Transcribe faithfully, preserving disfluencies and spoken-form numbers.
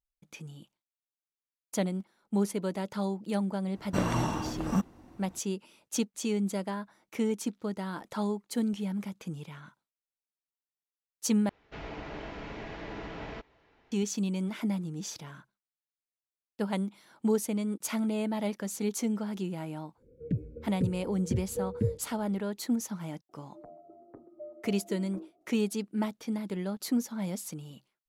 같으니 저는 모세보다 더욱 영광을 받아야 것이 마치 집 지은 자가 그 집보다 더욱 존귀함 같으니라. 집만 지으신 이는 하나님이시라. 또한 모세는 장래에 말할 것을 증거하기 위하여 하나님의 온 집에서 사환으로 충성하였고 그리스도는 그의 집 맡은 아들로 충성하였으니